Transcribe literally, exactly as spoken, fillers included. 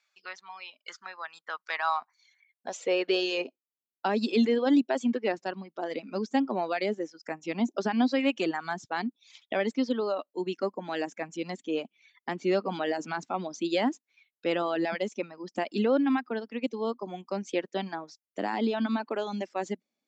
Digo, es muy es muy bonito, pero no sé, de ay, el de Dua Lipa siento que va a estar muy padre. Me gustan como varias de sus canciones. O sea, no soy de que la más fan. La verdad es que yo solo ubico como las canciones que han sido como las más famosillas, pero la verdad es que me gusta. Y luego no me acuerdo, creo que tuvo como un concierto en Australia, o no me acuerdo dónde fue hace